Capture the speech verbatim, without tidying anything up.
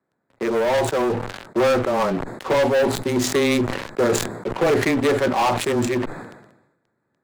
It will also work on twelve volts D C. There's quite a few different options you can